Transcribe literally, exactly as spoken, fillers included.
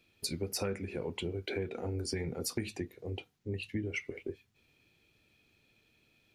als über zeitliche Autorität angesehen als richtig und nicht widersprüchlich.